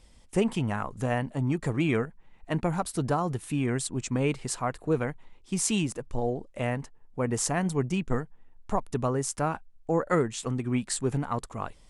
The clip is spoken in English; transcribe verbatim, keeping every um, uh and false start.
Thinking out, then, a new career, and perhaps to dull the fears which made his heart quiver, he seized a pole and, where the sands were deeper, propped the ballista or urged on the Greeks with an outcry.